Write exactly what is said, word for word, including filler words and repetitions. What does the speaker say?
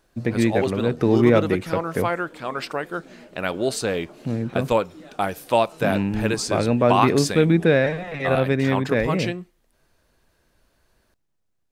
Has always been a little bit of a counter fighter, counter striker, and I will say, I thought I thought that Pettis' boxing, uh, counter punching